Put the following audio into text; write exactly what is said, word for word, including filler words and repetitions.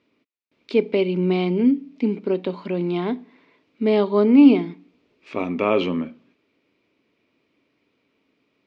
και περιμένουν την πρωτοχρονιά με αγωνία. Φαντάζομαι.